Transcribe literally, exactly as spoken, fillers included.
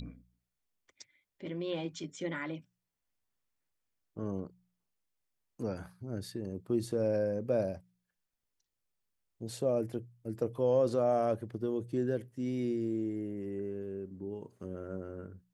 Mh. Per me è eccezionale. Ah. Eh, eh sì, poi c'è, beh, non so, altre- altra cosa che potevo chiederti, boh, eh,